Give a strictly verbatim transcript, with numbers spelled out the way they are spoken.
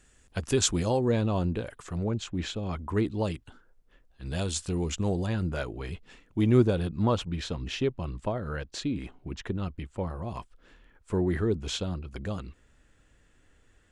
At this we all ran on deck, from whence we saw a great light, and as there was no land that way, we knew that it must be some ship on fire at sea, which could not be far off, for we heard the sound of the gun.